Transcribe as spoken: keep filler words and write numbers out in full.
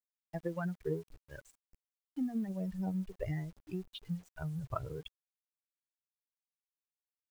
Everyone approved of this, and then they went home to bed, each in his own abode.